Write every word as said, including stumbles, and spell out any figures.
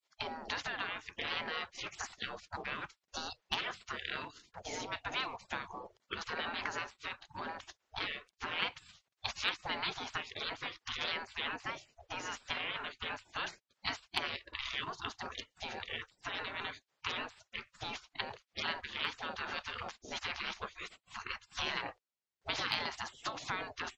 In Düsseldorf eine Pflichtsatzung aufgebaut, die erste auch, die sich mit Bewegungsstörungen auseinandergesetzt hat. Und ja, bereits, ich zähle nicht, ich sage zwanzig dreiundzwanzig, dieses Jahr, nachdem es ist, ist er raus aus dem aktiven Arztsein, aber noch ganz aktiv in vielen Bereichen, und da wird er uns sicherlich noch was zu erzählen. Michael, es ist so schön, dass